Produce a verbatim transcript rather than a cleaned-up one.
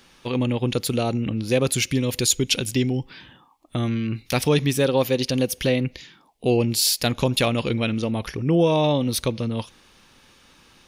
auch immer noch runterzuladen und selber zu spielen auf der Switch als Demo. Ähm, da freue ich mich sehr drauf, werde ich dann Let's Playen. Und dann kommt ja auch noch irgendwann im Sommer Klonoa und es kommt dann noch